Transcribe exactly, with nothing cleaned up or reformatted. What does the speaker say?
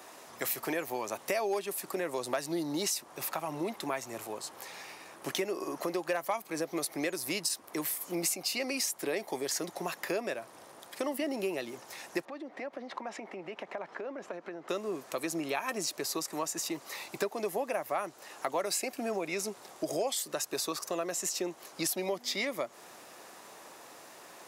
Eu fico nervoso, até hoje eu fico nervoso, mas no início eu ficava muito mais nervoso. Porque no, quando eu gravava, por exemplo, meus primeiros vídeos, eu me sentia meio estranho conversando com uma câmera, porque eu não via ninguém ali. Depois de um tempo a gente começa a entender que aquela câmera está representando talvez milhares de pessoas que vão assistir. Então quando eu vou gravar, agora eu sempre memorizo o rosto das pessoas que estão lá me assistindo. Isso me motiva